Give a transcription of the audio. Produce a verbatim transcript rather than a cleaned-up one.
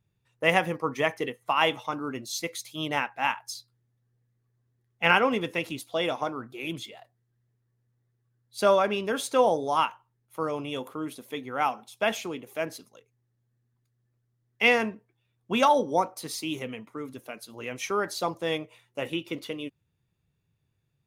They have him projected at five hundred sixteen at-bats. And I don't even think he's played one hundred games yet. So, I mean, there's still a lot for Oneil Cruz to figure out, especially defensively. And we all want to see him improve defensively. I'm sure it's something that he continues